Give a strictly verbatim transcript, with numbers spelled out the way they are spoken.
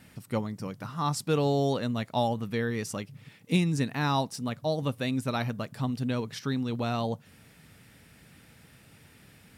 of going to like the hospital and like all the various like ins and outs and like all the things that I had like come to know extremely well.